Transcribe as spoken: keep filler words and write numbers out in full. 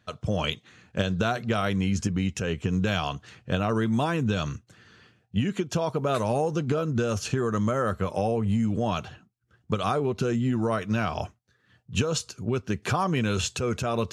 that point, and that guy needs to be taken down. And I remind them, you can talk about all the gun deaths here in America all you want, but I will tell you right now, just with the communist totalitarian